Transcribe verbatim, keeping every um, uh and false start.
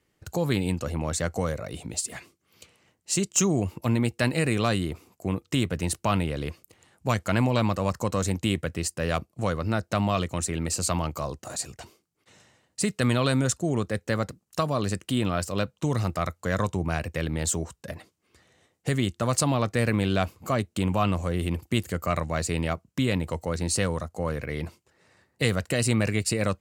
kovin intohimoisia koiraihmisiä. Shih Tzu on nimittäin eri laji kuin Tiibetin spanieli, vaikka ne molemmat ovat kotoisin Tiibetistä ja voivat näyttää maallikon silmissä samankaltaisilta. Sitten minä olen myös kuullut, etteivät tavalliset kiinalaiset ole turhan tarkkoja rotumääritelmien suhteen. He viittavat samalla termillä kaikkiin vanhoihin, pitkäkarvaisiin ja pienikokoisiin seurakoiriin, eivätkä esimerkiksi erottele